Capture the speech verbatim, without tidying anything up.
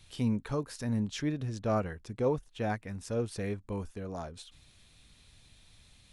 King coaxed and entreated his daughter to go with Jack and so save both their lives.